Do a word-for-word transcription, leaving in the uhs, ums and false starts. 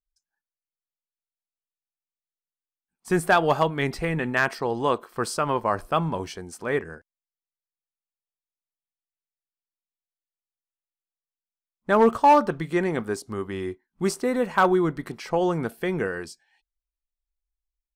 since that will help maintain a natural look for some of our thumb motions later. Now recall at the beginning of this movie, we stated how we would be controlling the fingers